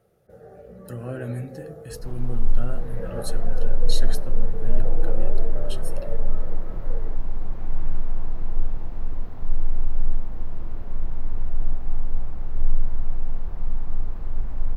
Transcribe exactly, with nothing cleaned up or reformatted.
Probablemente estuvo involucrada en la lucha contra el Sexto Pompeyo que había tomado Sicilia.